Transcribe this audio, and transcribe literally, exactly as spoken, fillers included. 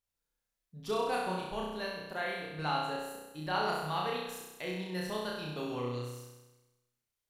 Gioca con i Portland Trail Blazers, i Dallas Mavericks e i Minnesota Timberwolves.